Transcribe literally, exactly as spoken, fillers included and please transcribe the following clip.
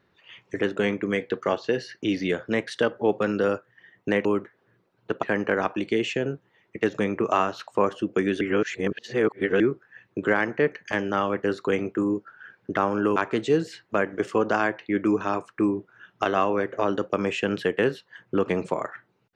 It is going to make the process easier. Next up, open the netcode, the Hunter application. It is going to ask for super user review, grant it, and now it is going to download packages. But before that, you do have to allow it all the permissions it is looking for.